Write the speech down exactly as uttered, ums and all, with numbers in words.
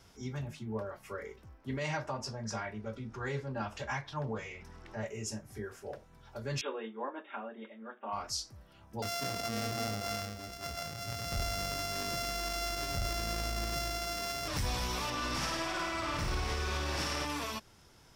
even if you are afraid. You may have thoughts of anxiety, but be brave enough to act in a way that isn't fearful. Eventually, your mentality and your thoughts will